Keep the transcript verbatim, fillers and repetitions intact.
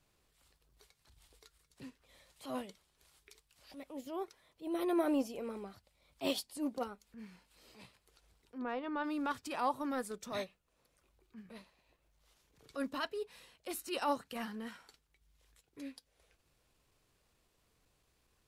Toll. Schmecken so, wie meine Mami sie immer macht. Echt super. Meine Mami macht die auch immer so toll. Und Papi isst die auch gerne.